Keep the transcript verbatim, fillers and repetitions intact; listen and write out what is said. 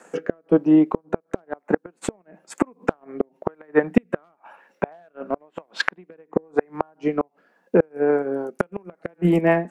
cercato di contattare altre persone sfruttando quella identità per, non lo so, scrivere cose, immagino, eh, per nulla carine